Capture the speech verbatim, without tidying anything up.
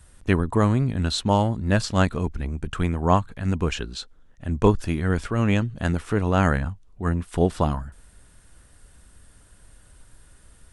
They were growing in a small, nest-like opening between the rock and the bushes, and both the erythronium and the fritillaria were in full flower.